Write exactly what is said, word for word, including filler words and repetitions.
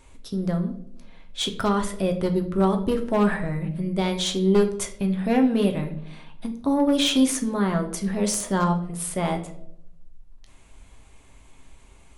kingdom, she caused it to be brought before her, and then she looked in her mirror, and always she smiled to herself and said,